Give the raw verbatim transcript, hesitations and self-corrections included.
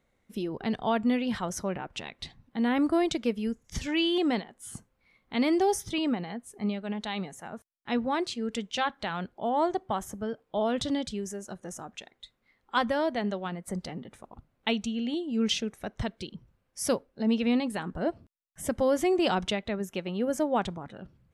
you an ordinary household object, and I'm going to give you three minutes. And in those three minutes, and you're going to time yourself, I want you to jot down all the possible alternate uses of this object, other than the one it's intended for. Ideally, you'll shoot for thirty. So let me give you an example. Supposing the object I was giving you was a water bottle.